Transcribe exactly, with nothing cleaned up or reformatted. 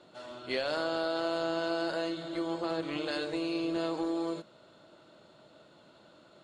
يا أيها الذين أوتوا